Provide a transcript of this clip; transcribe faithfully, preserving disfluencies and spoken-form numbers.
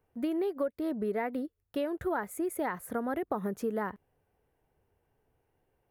ଦିନେ ଗୋଟିଏ ବିରାଡ଼ି କେଉଁଠୁ ଆସି ସେ ଆଶ୍ରମରେ ପହଞ୍ଚିଲା।